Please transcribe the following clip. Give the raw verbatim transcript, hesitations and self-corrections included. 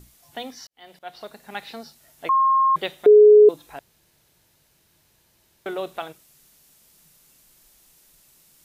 things and WebSocket connections, like different load patterns. Load balance